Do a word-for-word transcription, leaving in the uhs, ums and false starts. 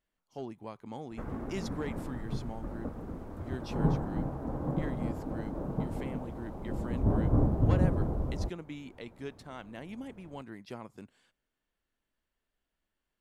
holy guacamole, is great for your small group, your church group, your youth group, your family group, your friend group, whatever. It's going to be a good time. Now, you might be wondering, Jonathan,